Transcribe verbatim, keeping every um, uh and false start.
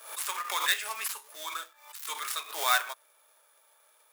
sobre o poder de Homem Sukuna, sobre o santuário